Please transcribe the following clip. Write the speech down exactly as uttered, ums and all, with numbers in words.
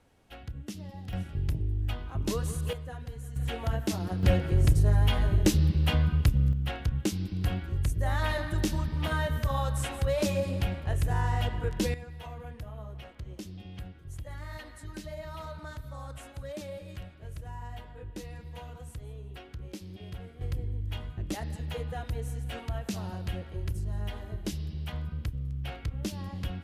I must get a message to my father this time. It's time to put my thoughts away as I prepare for another day. It's time to lay all my thoughts away as I prepare for the same day. I got to get a message to my father in time. Right.